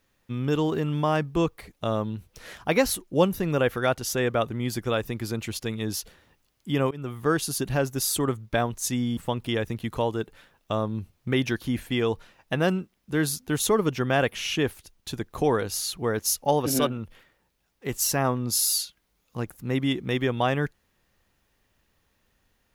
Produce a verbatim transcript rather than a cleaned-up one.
middle in my book. Um, I guess one thing that I forgot to say about the music that I think is interesting is, you know, in the verses it has this sort of bouncy, funky, I think you called it, um, major key feel. And then there's there's sort of a dramatic shift to the chorus where it's all of a mm-hmm. sudden it sounds like maybe maybe a minor.